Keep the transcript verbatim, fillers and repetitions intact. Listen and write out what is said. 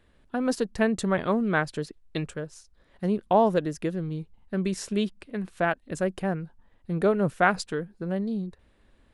I must attend to my own master's interests, and eat all that is given me, and be sleek and fat as I can, and go no faster than I need."